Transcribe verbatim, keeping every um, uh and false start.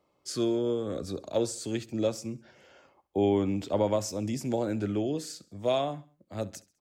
zu, also auszurichten lassen. Und aber was an diesem Wochenende los war, hat